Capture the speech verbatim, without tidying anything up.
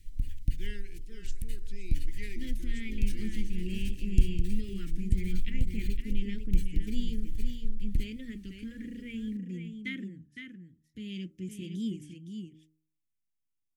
There at verse fourteen, beginning at verse fourteen. No va a pensar en, ay, qué rico un helado con este frío. Entonces nos ha tocado reinventarnos, pero pues seguir, seguir.